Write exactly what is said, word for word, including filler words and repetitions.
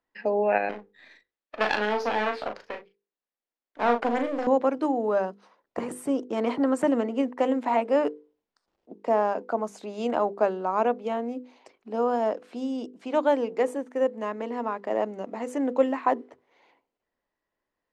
هو لأ أنا عاوزة أعرف أكتر. آه، وكمان اللي هو برضه تحسّي يعني إحنا مثلًا لمّا نيجي نتكلّم في حاجة ك كمصريين أو كالعرب يعني، اللي هو في في لغة للجسد كده بنعملها مع كلامنا، باحس إن كل حد